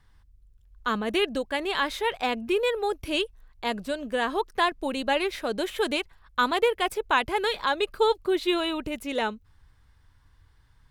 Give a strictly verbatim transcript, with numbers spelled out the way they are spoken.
আমাদের দোকানে আসার একদিনের মধ্যেই একজন গ্রাহক তাঁর পরিবারের সদস্যদের আমাদের কাছে পাঠানোয় আমি খুব খুশি হয়ে উঠেছিলাম।